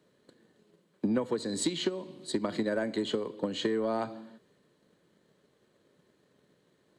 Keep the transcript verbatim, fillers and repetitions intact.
No fue sencillo, se imaginarán que ello conlleva